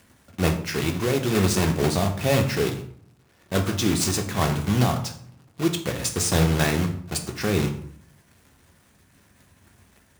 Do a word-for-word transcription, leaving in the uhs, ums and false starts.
Mint tree greatly resembles our pear tree and produces a kind of nut, which bears the same name as the tree.